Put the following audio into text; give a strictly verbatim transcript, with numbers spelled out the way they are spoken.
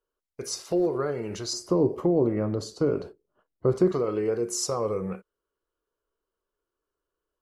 Its full range is still poorly understood, particularly at its southern